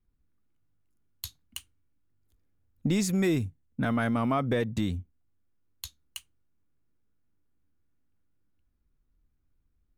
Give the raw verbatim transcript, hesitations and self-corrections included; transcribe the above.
This May na my mama birthday.